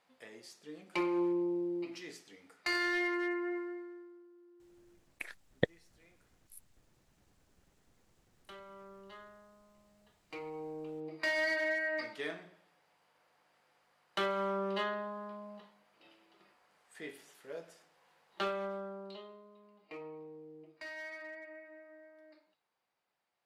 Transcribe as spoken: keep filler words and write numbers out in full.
A string, G string, D string, again, fifth fret,